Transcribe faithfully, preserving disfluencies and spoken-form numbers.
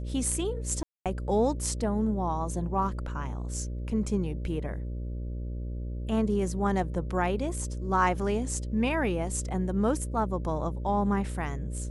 He seems to like old stone walls and rock piles, continued Peter. And he is one of the brightest, liveliest, merriest, and the most lovable of all my friends.